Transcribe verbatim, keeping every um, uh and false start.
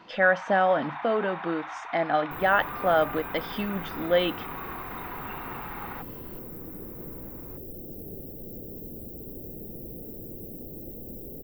carousel and photo booths and a yacht club with a huge lake.